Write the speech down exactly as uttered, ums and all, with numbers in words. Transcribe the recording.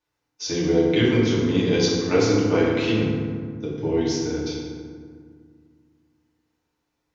They were given to me as a present by the king, the boy said.